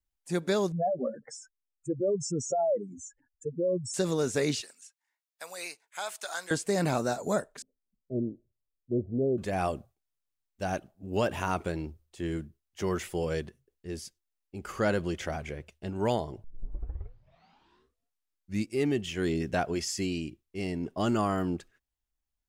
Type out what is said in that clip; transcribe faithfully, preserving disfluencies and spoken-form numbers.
to build networks, to build societies, to build civilizations. And we have to understand how that works. And there's no doubt that what happened to George Floyd is incredibly tragic and wrong. The imagery that we see in unarmed